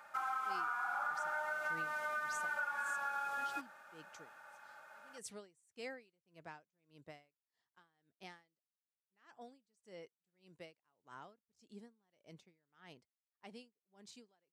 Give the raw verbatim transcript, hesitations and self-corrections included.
eight percent dream percents, especially big dreams. I think it's really scary to think about dreaming big, um, and not only just to dream big out loud, but to even let it enter your mind. I think once you let it